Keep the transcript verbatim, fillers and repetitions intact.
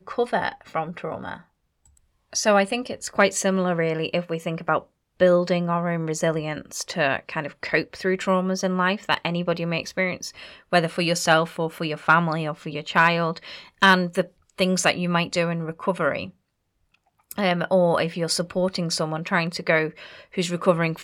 recover from trauma? So I think it's quite similar, really, if we think about building our own resilience to kind of cope through traumas in life that anybody may experience, whether for yourself or for your family or for your child, and the things that you might do in recovery. Um, or if you're supporting someone trying to go who's recovering